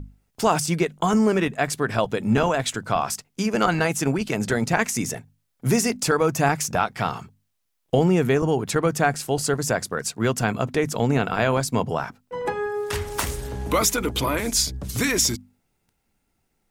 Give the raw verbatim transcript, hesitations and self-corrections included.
Plus, you get unlimited expert help at no extra cost, even on nights and weekends during tax season. Visit TurboTax dot com. Only available with TurboTax full-service experts. Real-time updates only on iOS mobile app. Busted appliance? This is